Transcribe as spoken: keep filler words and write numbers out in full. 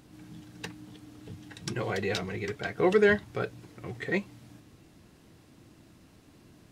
No idea how I'm going to get it back over there, but okay.